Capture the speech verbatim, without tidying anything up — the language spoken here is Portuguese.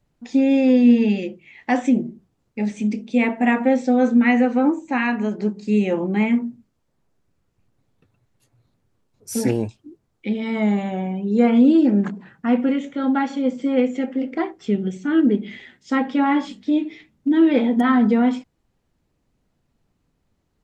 Que, assim, eu sinto que é para pessoas mais avançadas do que eu, né? Sim. É, e aí, aí por isso que eu baixei esse, esse aplicativo, sabe? Só que eu acho que, na verdade, eu acho